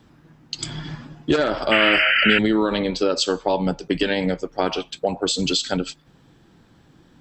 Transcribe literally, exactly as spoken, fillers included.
Yeah, uh, I mean, we were running into that sort of problem at the beginning of the project. One person just kind of